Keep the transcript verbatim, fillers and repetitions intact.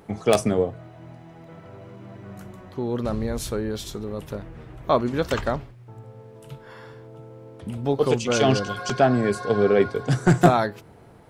Chlasnęło. Kurna, mięso i jeszcze dwa te. O, biblioteka. Book po co ci książki? Czytanie jest overrated. Tak.